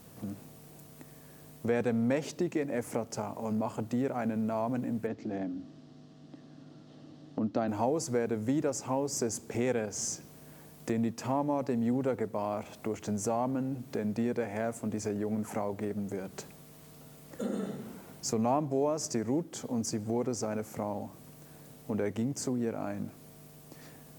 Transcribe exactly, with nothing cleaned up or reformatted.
Werde mächtig in Ephrata und mache dir einen Namen in Bethlehem. Und dein Haus werde wie das Haus des Peres, den die Tamar dem Juda gebar, durch den Samen, den dir der Herr von dieser jungen Frau geben wird. So nahm Boas die Ruth und sie wurde seine Frau, und er ging zu ihr ein.